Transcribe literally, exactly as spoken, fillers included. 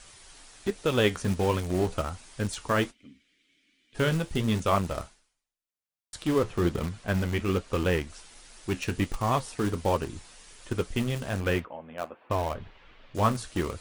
Dip the legs in boiling water and scrape them. Turn the pinions under. Skewer through them and the middle of the legs, which should be passed through the body, to the pinion and leg on the other side. One skewer